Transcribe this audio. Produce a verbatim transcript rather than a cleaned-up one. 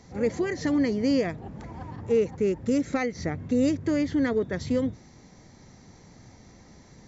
refuerza una idea este, que es falsa, que esto es una votación